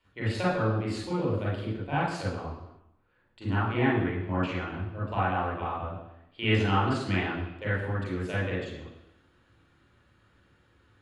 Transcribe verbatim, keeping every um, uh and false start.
Your supper will be spoiled if I keep it back so long." "Do not be angry, Morgiana," replied Ali Baba. "He is an honest man, therefore do as I bid you."